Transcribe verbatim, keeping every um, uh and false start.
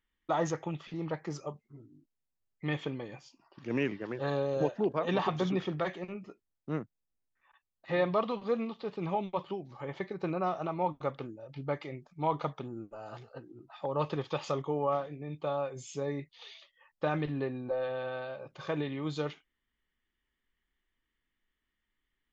لا، عايز اكون فيه مركز أب مية في المية. جميل جميل آه، مطلوب ها إيه اللي مطلوب حببني تسويق. في الباك اند مم. هي برضو غير نقطة ان هو مطلوب، هي فكرة ان انا انا معجب بال- بالباك اند، معجب بالحوارات اللي بتحصل جوه، ان انت ازاي تعمل ال- تخلي اليوزر